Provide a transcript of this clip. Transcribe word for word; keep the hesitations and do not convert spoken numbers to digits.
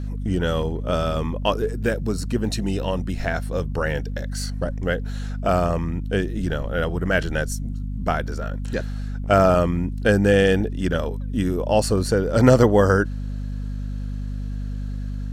you know, um, that was given to me on behalf of brand X. Right. Right. Um, you know, and I would imagine that's by design. Yeah. Um, and then, you know, you also said another word.